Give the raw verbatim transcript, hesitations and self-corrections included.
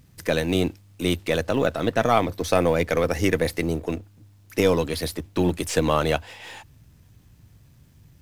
pitkälle niin liikkeelle, että luetaan mitä Raamattu sanoo, eikä ruveta hirveästi niin kuin teologisesti tulkitsemaan ja